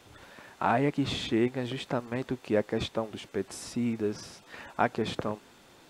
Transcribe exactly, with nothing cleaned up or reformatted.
Aí é que chega justamente o que? A questão dos peticidas, a questão